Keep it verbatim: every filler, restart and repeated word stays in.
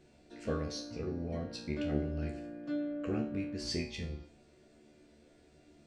for us the rewards of eternal life. Grant, we beseech you,